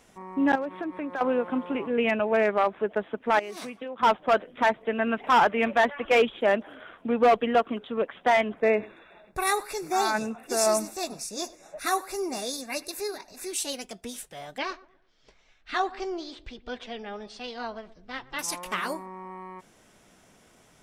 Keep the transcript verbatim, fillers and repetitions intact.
No, it's something that we were completely unaware of with the suppliers. We do have product testing, and as part of the investigation, we will be looking to extend this. But how can they? And, this uh, is the thing, see? How can they, right? If you if you say like a beef burger, how can these people turn around and say, oh, well, that that's a cow?